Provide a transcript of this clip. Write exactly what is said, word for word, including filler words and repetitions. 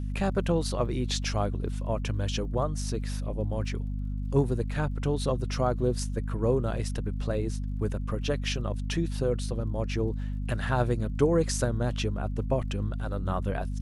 Capitals of each triglyph are to measure one-sixth of a module. Over the capitals of the triglyphs, the corona is to be placed with a projection of two-thirds of a module and having a Doric cymatium at the bottom and another at the